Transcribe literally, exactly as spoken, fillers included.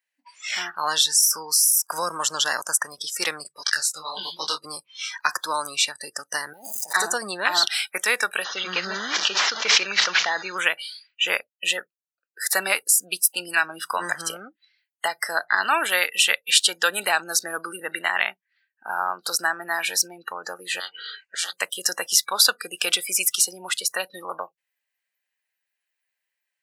ale že sú skôr možno, že aj otázka nejakých firemných podcastov alebo mm-hmm. podobne aktuálnejšia v tejto téme. A toto vnímaš? Áno, to je to presne, že keď, mm-hmm. keď sú tie firmy v tom štádiu, že, že, že chceme byť s tými námami v kontakte, mm-hmm. tak áno, že, že ešte donedávna sme robili webináre. Um, to znamená, že sme im povedali, že, že tak je to taký spôsob, kedy keďže fyzicky sa nemôžete stretnúť, lebo